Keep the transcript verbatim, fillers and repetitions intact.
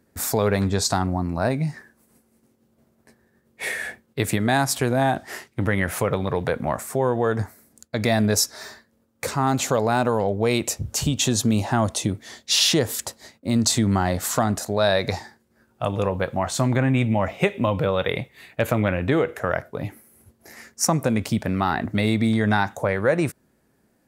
floating just on one leg. If you master that, you can bring your foot a little bit more forward. Again, this contralateral weight teaches me how to shift into my front leg a little bit more. So I'm gonna need more hip mobility if I'm gonna do it correctly. Something to keep in mind. Maybe you're not quite ready.